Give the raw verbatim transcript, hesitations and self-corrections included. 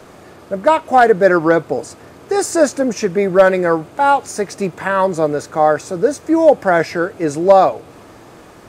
I've got quite a bit of ripples. This system should be running about sixty pounds on this car, so this fuel pressure is low.